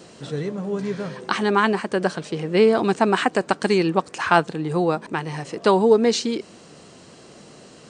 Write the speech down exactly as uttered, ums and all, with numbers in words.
الجريمة هو نظام. احنا ما عندنا حتى دخل في هذايا، وما ثم حتى تقرير الوقت الحاضر اللي هو معناها تو هو ماشي